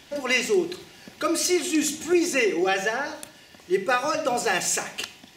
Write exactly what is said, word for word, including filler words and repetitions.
pour les autres, comme s'ils eussent puisé au hasard les paroles dans un sac.